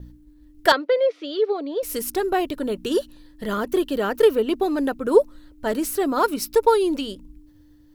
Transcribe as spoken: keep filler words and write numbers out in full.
Company సీఈఓని system బయటకు నెట్టి, రాత్రికి రాత్రి వెళ్లిపొమ్మన్నప్పుడు పరిశ్రమ విస్తుపోయింది.